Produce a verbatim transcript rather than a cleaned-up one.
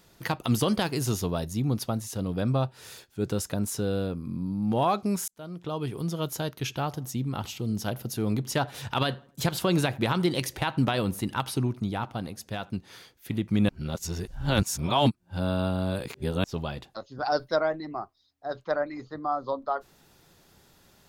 Cup. Am Sonntag ist es soweit, siebenundzwanzigster November wird das Ganze morgens dann, glaube ich, unserer Zeit gestartet. Sieben, acht Stunden Zeitverzögerung gibt es ja. Aber ich habe es vorhin gesagt, wir haben den Experten bei uns, den absoluten Japan-Experten Philipp Minna. Das ist ein Raum. Äh, soweit. Das ist Öfteren immer. Öfteren ist immer Sonntag.